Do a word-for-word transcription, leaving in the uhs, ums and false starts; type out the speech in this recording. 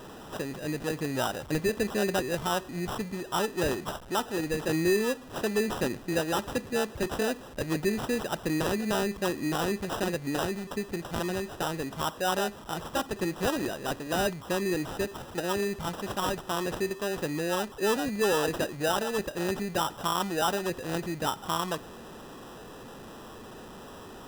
and the drinking water. And if you're concerned about your health, you should be outraged. Luckily, there's a new solution to the electrical picture that reduces up to ninety-nine point nine percent of ninety-two contaminants found in tap water. Uh, stuff that can kill you, like lead, chromium six, fluorine, pesticides, pharmaceuticals, and more. Order yours at water with andrew dot com, water with andrew dot com.